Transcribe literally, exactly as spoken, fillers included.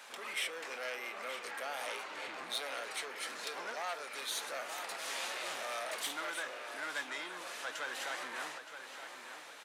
Pretty sure that I know the guy who's in our church who did a lot of this stuff. Uh, Do you remember that, remember that name? If I try to track him down? If I try to track him down?